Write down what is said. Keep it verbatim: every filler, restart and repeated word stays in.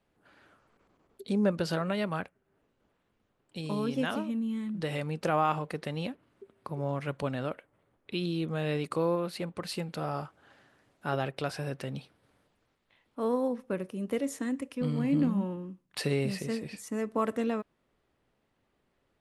Y me empezaron a llamar y Oye, qué nada, genial. dejé mi trabajo que tenía como reponedor y me dedico cien por ciento a, a dar clases de tenis. Oh, pero qué interesante, qué Ujú. bueno. Sí, sí, sí, Ese, sí. ese deporte, la